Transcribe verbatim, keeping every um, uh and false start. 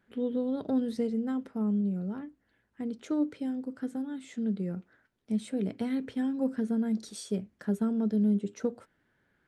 mutluluğunu on üzerinden puanlıyorlar. Hani çoğu piyango kazanan şunu diyor. Ya şöyle, eğer piyango kazanan kişi kazanmadan önce çok